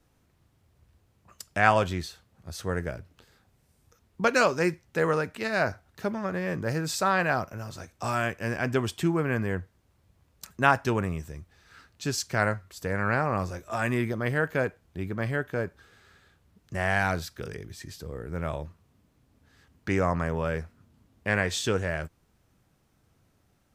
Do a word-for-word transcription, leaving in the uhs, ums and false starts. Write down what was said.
Allergies. I swear to God. But no, they, they were like, yeah, come on in. They had a sign out. And I was like, all right. And, and there was two women in there not doing anything. Just kind of standing around. And I was like, oh, I need to get my hair cut. Need to get my hair cut. Nah, I'll just go to the A B C store. Then I'll be on my way. And I should have.